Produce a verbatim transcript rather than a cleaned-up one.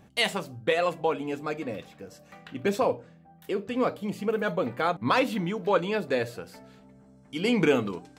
essas belas bolinhas magnéticas. E pessoal, eu tenho aqui em cima da minha bancada mais de mil bolinhas dessas. E lembrando,